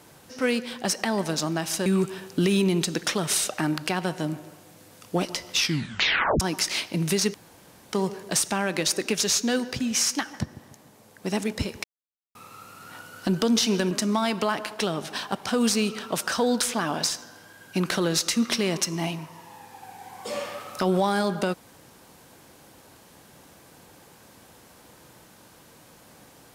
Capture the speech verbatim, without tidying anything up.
As elvers on their fur, you lean into the clough and gather them. Wet shoes, spikes, invisible asparagus that gives a snow pea snap with every pick. And bunching them to my black glove, a posy of cold flowers in colours too clear to name. A wild bouquet